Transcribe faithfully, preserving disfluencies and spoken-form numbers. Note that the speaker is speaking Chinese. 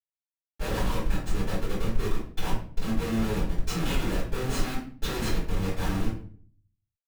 今天呢，继续来分析之前的内容。